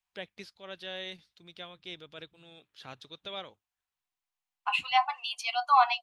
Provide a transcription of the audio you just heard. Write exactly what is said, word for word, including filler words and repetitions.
Practice করা যায়? তুমি কি আমাকে এই ব্যাপারে কোনো সাহায্য করতে পারো? আসলে আমার নিজেরও তো অনেক